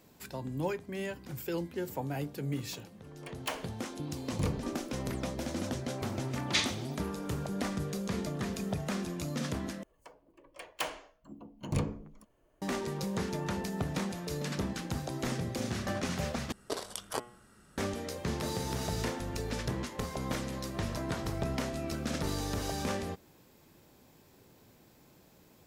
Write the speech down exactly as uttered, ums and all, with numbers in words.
dan nooit meer een filmpje van mij te missen.